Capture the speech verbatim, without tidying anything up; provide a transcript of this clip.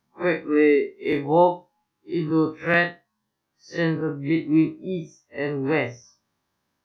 quickly evolved into a trade center between East and West.